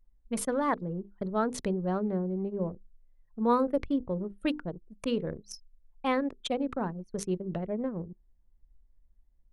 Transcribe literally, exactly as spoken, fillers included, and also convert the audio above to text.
Mister Ladley had once been well known in New York, among the people who frequent the theaters, and Jenny Brice was even better known.